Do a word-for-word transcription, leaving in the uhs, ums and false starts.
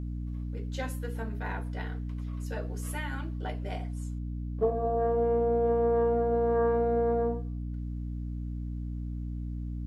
with just the thumb valve down. So it will sound like this.